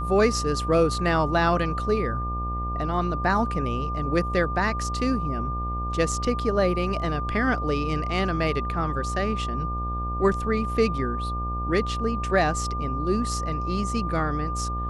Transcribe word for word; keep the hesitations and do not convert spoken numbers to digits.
Voices rose now loud and clear, and on the balcony and with their backs to him, gesticulating and apparently in animated conversation, were three figures, richly dressed in loose and easy garments